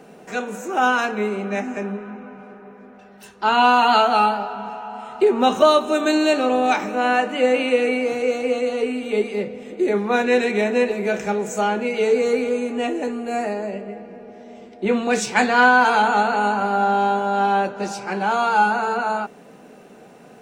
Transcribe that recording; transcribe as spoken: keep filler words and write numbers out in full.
خلصانين آه يما خوف من الروح غادي يما نلقى نلقى خلصانين يما شحلات شحلات